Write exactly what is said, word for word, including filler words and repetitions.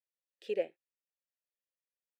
きれい。